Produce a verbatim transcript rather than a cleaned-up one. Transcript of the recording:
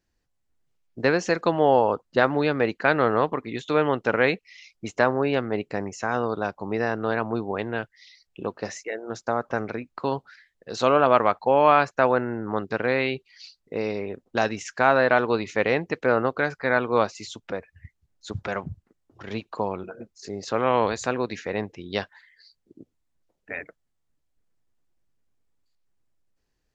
Debe ser como ya muy americano, ¿no? Porque yo estuve en Monterrey y estaba muy americanizado, la comida no era muy buena, lo que hacían no estaba tan rico, eh, solo la barbacoa estaba en Monterrey, eh, la discada era algo diferente, pero no creas que era algo así súper, súper rico, la- sí, solo es algo diferente y ya. Pero